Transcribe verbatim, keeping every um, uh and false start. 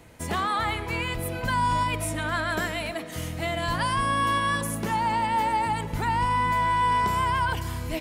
Time, it's my time, and I'll stand proud.